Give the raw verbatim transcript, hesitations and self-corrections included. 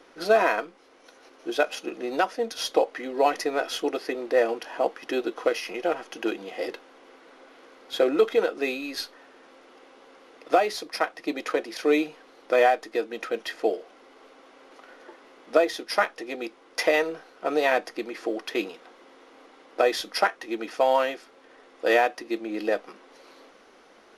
exam, there's absolutely nothing to stop you writing that sort of thing down to help you do the question. You don't have to do it in your head. So looking at these, they subtract to give me twenty-three, they add to give me twenty-four. They subtract to give me ten, and they add to give me fourteen. They subtract to give me five, they add to give me eleven.